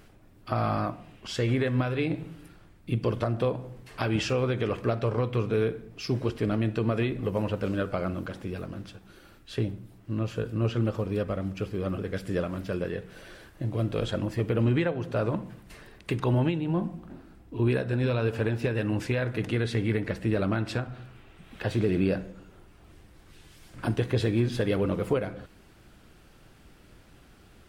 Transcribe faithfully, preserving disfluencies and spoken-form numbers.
a seguir en Madrid y, por tanto, avisó de que los platos rotos de su cuestionamiento en Madrid los vamos a terminar pagando en Castilla-La Mancha. Sí, no es, no es el mejor día para muchos ciudadanos de Castilla-La Mancha el de ayer en cuanto a ese anuncio, pero me hubiera gustado que como mínimo hubiera tenido la deferencia de anunciar que quiere seguir en Castilla-La Mancha. Casi le diría, antes que seguir sería bueno que fuera.